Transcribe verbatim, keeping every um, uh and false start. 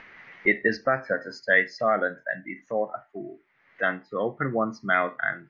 It is better to stay silent and be thought a fool, than to open one's mouth and